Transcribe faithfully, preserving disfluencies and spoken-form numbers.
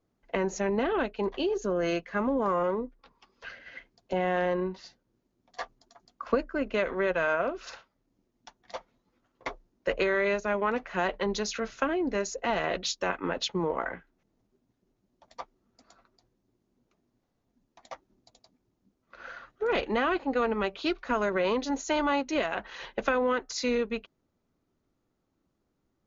And so now I can easily come along and quickly get rid of the areas I want to cut and just refine this edge that much more. All right, now I can go into my keep color range, and same idea. If I want to be